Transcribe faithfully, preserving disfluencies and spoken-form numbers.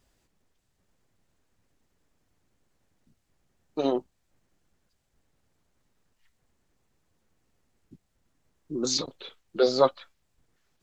مم. بالظبط بالظبط.